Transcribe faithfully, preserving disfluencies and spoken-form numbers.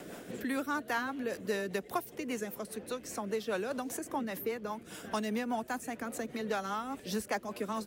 plus rentable de, de profiter des infrastructures qui sont déjà là. Donc, c'est ce qu'on a fait. Donc, on a mis un montant de cinquante-cinq mille dollars jusqu'à concurrence